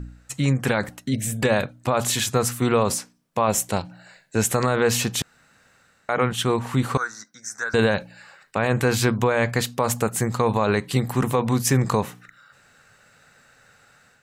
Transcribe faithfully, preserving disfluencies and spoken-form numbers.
Intrakt X D. Patrzysz na swój los. Pasta. Zastanawiasz się, czy Karol, czy o chuj chodzi. X D D. Pamiętasz, że była jakaś pasta cynkowa, ale kim kurwa był Cynkow?